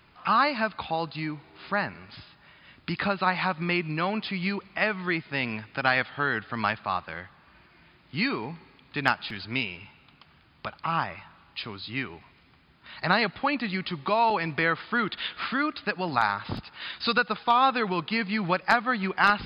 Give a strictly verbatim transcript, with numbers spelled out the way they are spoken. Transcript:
I have called you friends, because I have made known to you everything that I have heard from my Father. You did not choose me, but I chose you. And I appointed you to go and bear fruit, fruit that will last, so that the Father will give you whatever you ask